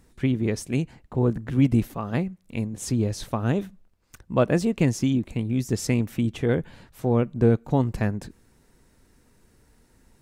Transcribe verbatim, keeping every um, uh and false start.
previously called Gridify in C S five. But as you can see, you can use the same feature for the content.